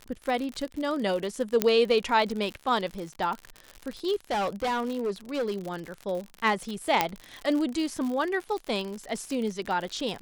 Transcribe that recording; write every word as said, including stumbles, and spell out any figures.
But Freddie took no notice of the way they tried to make fun of his duck, for he felt Downy was really wonderful, as he said, and would do some wonderful things as soon as it got a chance.